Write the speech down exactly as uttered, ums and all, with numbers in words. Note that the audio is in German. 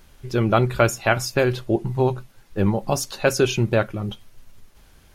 Sie liegt im Landkreis Hersfeld-Rotenburg im osthessischen Bergland.